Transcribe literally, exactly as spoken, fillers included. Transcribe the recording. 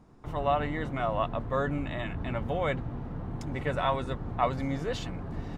For a lot of years, Mel, a burden and, and a void, because I was a I was a musician.